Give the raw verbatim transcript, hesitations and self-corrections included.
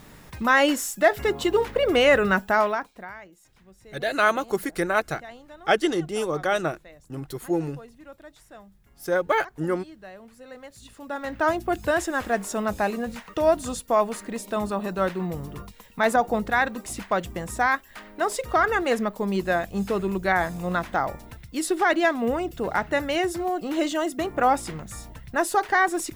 Mas deve ter tido um primeiro Natal lá atrás. É da nama Kofi Kenata. A gente tem o Ghana nhum tofumu. A comida é um dos elementos de fundamental importância na tradição natalina de todos os povos cristãos ao redor do mundo. Mas ao contrário do que se pode pensar, não se come a mesma comida em todo lugar no Natal. Isso varia muito, até mesmo em regiões bem próximas. Na sua casa se